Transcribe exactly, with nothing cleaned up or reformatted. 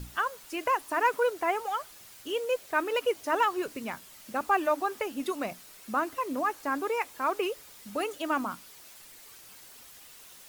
ᱟᱢ ᱪᱮᱫᱟᱜ ᱥᱟᱨᱟ ᱜᱷᱩᱲᱤᱢ ᱛᱟᱭᱚᱢᱚᱜᱼᱟ? ᱤᱧ ᱱᱤᱛ ᱠᱟᱹᱢᱤ ᱞᱟᱹᱜᱤᱫ ᱪᱟᱞᱟᱜ ᱦᱩᱭᱩᱜ ᱛᱤᱧᱟ᱾ ᱜᱟᱯᱟ ᱞᱚᱜᱚᱱ ᱛᱮ ᱦᱤᱡᱩᱜ ᱢᱮ, ᱵᱟᱝᱠᱷᱟᱱ ᱱᱚᱣᱟ ᱪᱟᱸᱫᱳ ᱨᱮᱭᱟᱜ ᱠᱟᱹᱣᱰᱤ ᱵᱟᱹᱧ ᱮᱢᱟᱢᱟ᱾